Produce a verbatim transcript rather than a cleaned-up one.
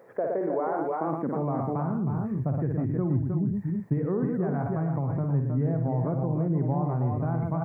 tout à fait louable. Je pense que pour leurs fans, parce que c'est ça aussi, c'est eux qui, à la fin, consomment le billet, vont retourner les voir dans les salles. Je pense